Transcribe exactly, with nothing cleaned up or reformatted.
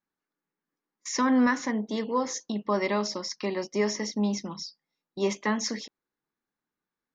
Son más antiguos y poderosos que los dioses mismos, y están sujetos a la voluntad.